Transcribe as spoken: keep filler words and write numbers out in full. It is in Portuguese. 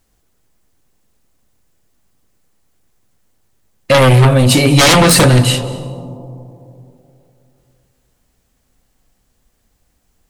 É, realmente, e é emocionante.